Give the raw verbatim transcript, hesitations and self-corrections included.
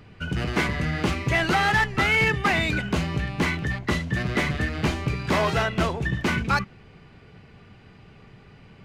Can't let a name ring, cause I know